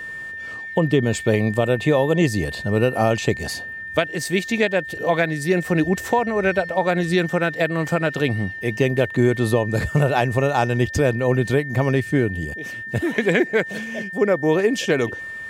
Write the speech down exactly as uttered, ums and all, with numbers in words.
Und dementsprechend war das hier organisiert, damit das alles schick ist. Was ist wichtiger, das Organisieren von den Utforden oder das Organisieren von das Erden und von das Trinken? Ich denke, das gehört zusammen. Da kann das einen von den anderen nicht trennen. Ohne Trinken kann man nicht führen hier. Wunderbare Instellung.